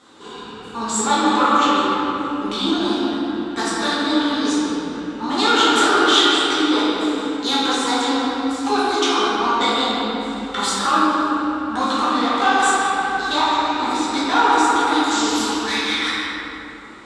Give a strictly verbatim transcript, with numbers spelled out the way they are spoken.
Он сегодня прожил длинную, достойную жизнь. Мне уже целых шесть лет. Я посадил косточку в мандарин, построил будку для птиц. Я воспиталась и